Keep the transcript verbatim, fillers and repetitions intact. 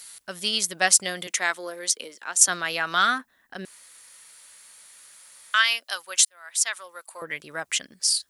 Of these, the best known to travelers is Asamayama, a of which there are several recorded eruptions.